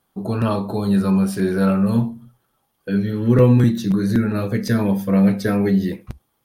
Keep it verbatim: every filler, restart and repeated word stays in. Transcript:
kuko nta kubahiriza amasezerano biburamo ikiguzi runaka cyaba amafaranga cyangwa igihe.